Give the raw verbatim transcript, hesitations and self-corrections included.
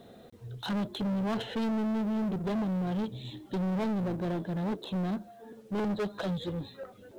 abakinnyi ba filime n'ibindi byamamare binyuranye bagaragara bakina n'inzoka nzima